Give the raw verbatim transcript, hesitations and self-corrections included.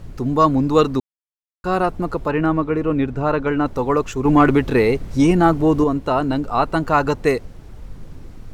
ತುಂಬ ಮುಂದುವರೆದು ಸಕಾರಾತ್ಮಕ ಪರಿಣಾಮಗಳಿರೋ ನಿರ್ಧಾರಗಳನ್ನ ತಗೊಳಕ್ ಶುರು ಮಾಡಿಬಿಟ್ರೆ ಏನಾಗ್ಬೋದು ಅಂತ ನಂಗೆ ಆತಂಕ ಆಗತ್ತೆ.